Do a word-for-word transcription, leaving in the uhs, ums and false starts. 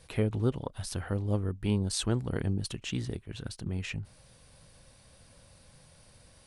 cared little as to her lover being a swindler in Mister Cheesacre's estimation.